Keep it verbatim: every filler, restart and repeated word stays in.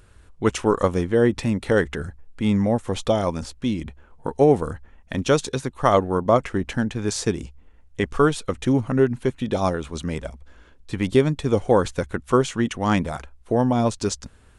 which were of a very tame character, being more for style than speed, were over, and just as the crowd were about to return to the city, a purse of two hundred fifty dollars was made up, to be given to the horse that could first reach Wyandotte, four miles distant.